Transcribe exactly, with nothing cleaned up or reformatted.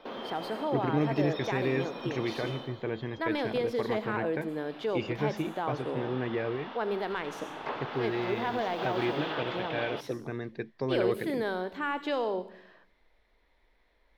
小时候啊，Lo primero 他 que tienes 的 que 家 hacer 里没有 es 电 revisar 视，si tu instalación 那 está 没有 hecha 电 de 视，所 forma 以他儿子 correcta 呢就 y 不 si es 太知 así 道 vas a 说 tener una llave 外面在卖什么， que 所以不太会来 puedes 要求你 abrirla 哪 para 天要买 sacar 什么。 absolutamente todo el 有一 agua 次 caliente. 呢，他就